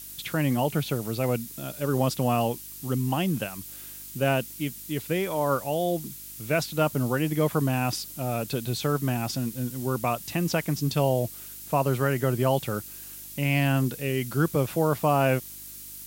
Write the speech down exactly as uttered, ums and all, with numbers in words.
training altar servers, I would uh, every once in a while remind them that if if they are all vested up and ready to go for mass, uh, to, to serve mass, and, and we're about ten seconds until Father's ready to go to the altar, and a group of four or five